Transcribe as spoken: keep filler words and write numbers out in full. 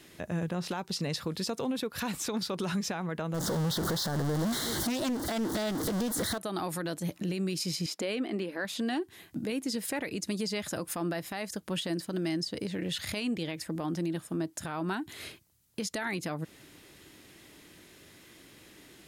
uh, dan slapen ze ineens goed. Dus dat onderzoek gaat soms wat langzamer dan dat de onderzoekers zouden willen. Nee, en, en, en dit gaat dan over dat limbische systeem en die hersenen. Weten ze verder iets? Want je zegt ook van bij vijftig procent van de mensen is er dus geen direct verband, in ieder geval met trauma. Is daar iets over?